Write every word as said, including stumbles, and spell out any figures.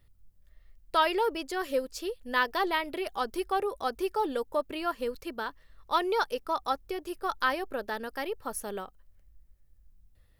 ତୈଳବୀଜ ହେଉଛି ନାଗାଲାଣ୍ଡରେ ଅଧିକରୁ ଅଧିକ ଲୋକପ୍ରିୟ ହେଉଥିବା ଅନ୍ୟ ଏକ ଅତ୍ୟଧିକ ଆୟ ପ୍ରଦାନକାରୀ ଫସଲ ।